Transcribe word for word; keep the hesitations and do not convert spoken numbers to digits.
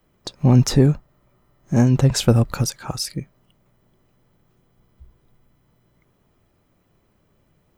One, two. And thanks for the help, Kazakowski.